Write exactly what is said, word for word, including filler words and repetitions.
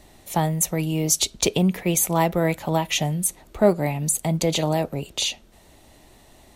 Funds were used to increase library collections, programs, and digital outreach.